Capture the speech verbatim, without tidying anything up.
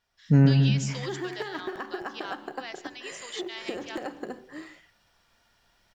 तो ये हुँ। सोच बदलना होगा कि आपको ऐसा नहीं सोचना है कि आप